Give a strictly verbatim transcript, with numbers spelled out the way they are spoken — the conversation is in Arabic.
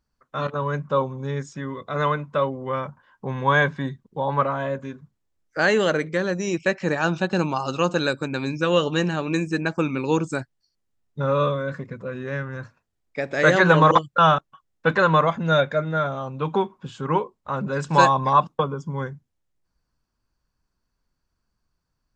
انا وانت ومنيسي وانا وانت و... وموافي وعمر عادل. ايوه الرجاله دي، فاكر يا عم؟ فاكر المحاضرات اللي كنا بنزوغ منها وننزل ناكل من الغرزه؟ اه يا اخي كانت ايام يا اخي. كانت فاكر ايام لما والله. رحنا فاكر لما رحنا كنا عندكم في الشروق عند ف... اسمه عم عبد ولا اسمه ايه؟